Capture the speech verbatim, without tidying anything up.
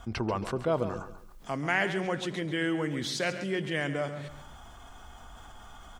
to run for governor. Imagine what you can do when you set the agenda